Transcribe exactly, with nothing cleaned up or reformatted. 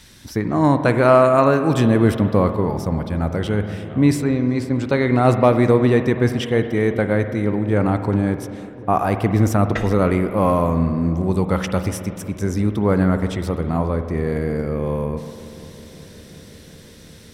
Si, no, tak ale určite nebudeš v tomto ako osamotená, takže myslím, myslím, že tak, jak nás baví robiť aj tie pesničky, aj tie, tak aj tí ľudia nakoniec, a aj keby sme sa na to pozerali um, v úvodzovkách štatisticky cez YouTube a neviem aké čísla, tak naozaj tie uh,